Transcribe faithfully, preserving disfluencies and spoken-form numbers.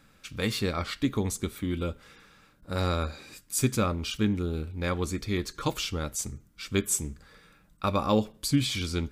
Schwäche, Erstickungsgefühle, äh, Zittern, Schwindel, Nervosität, Kopfschmerzen, Schwitzen, aber auch psychische Symptome